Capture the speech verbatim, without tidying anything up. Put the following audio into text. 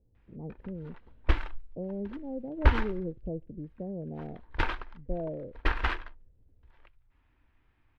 nineteen. And, you know, that wasn't really his place to be saying that. But